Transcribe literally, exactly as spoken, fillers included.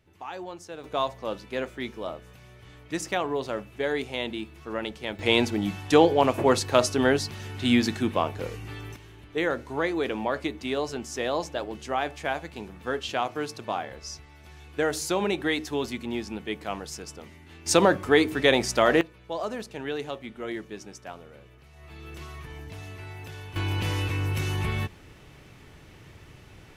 Buy one set of golf clubs, get a free glove. Discount rules are very handy for running campaigns when you don't want to force customers to use a coupon code. They are a great way to market deals and sales that will drive traffic and convert shoppers to buyers. There are so many great tools you can use in the BigCommerce system. Some are great for getting started, while others can really help you grow your business down the road.